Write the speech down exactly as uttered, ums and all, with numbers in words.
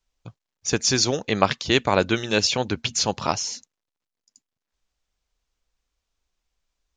Cette saison est marquée par la domination de Pete Sampras.